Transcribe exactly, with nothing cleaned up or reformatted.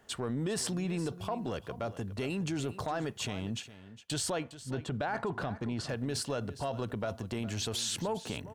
We're misleading the public about the dangers of climate change, just like the tobacco companies had misled the public about the dangers of smoking.